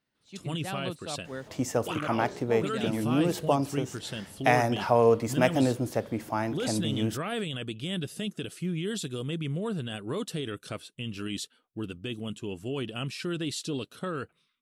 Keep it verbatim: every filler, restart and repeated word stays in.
twenty-five percent. T cells become activated in your immune responses, and how these mechanisms that we find can be used. And driving, and I began to think that a few years ago, maybe more than that, rotator cuff injuries were the big one to avoid. I'm sure they still occur,